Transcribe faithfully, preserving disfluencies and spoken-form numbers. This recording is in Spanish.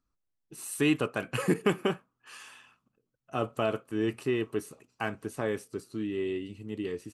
Sí, total. Aparte de que, pues, antes a esto estudié ingeniería de